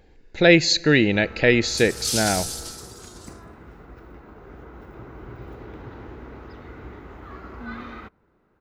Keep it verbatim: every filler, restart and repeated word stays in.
Play screen at K six now.